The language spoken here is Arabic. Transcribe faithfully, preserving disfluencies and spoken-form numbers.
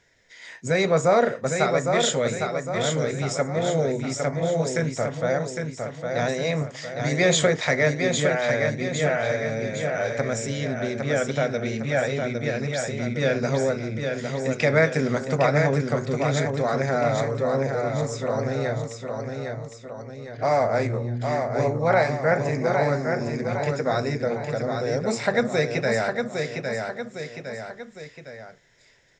زي بازار بس زي على كبير بازار بس شويه، على كبير تمام. شويه بيسموه بيسموه سنتر، فاهم؟ يعني ايه؟ بيبيع شويه حاجات، بيبيع شويه حاجات بيبيع آه، تماثيل، بيبيع بتاع ده، بيبيع ايه، بيبيع لبس، بيبيع اللي هو ال- الكبات اللي مكتوب عليها ويلكم تو ايجيبت، وعليها رموز فرعونيه. اه ايوه. وورق البردي اللي هو اللي بيتكتب عليه ده والكلام ده، يعني بص حاجات زي كده يعني.